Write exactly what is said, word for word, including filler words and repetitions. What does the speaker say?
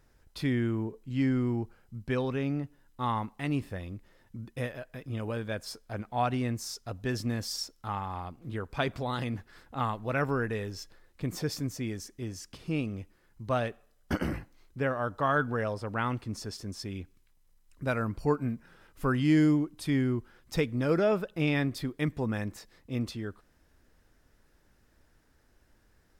to you building um, anything, uh, you know, whether that's an audience, a business, uh, your pipeline, uh, whatever it is, consistency is, is king, but there are guardrails around consistency that are important for you to take note of and to implement into your